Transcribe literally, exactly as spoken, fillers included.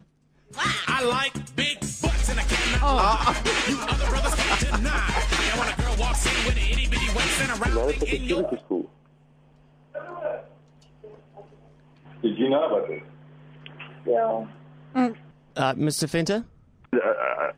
I like big butts and I cannot lie. You other brothers can't deny. And when a girl walks in with an itty bitty waist and a round thing in your... Did you know about this? Yeah. Mm. Uh, Mister Finter? Uh,